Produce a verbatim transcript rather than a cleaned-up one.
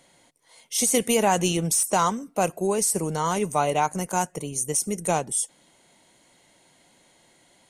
Šis ir pierādījums tam, par ko es runāju vairāk nekā trīsdesmit gadus.